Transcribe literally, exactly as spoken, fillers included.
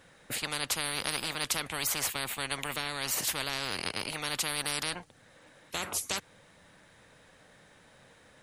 humanitarian, and even a temporary ceasefire for a number of hours to allow humanitarian aid in. That's that.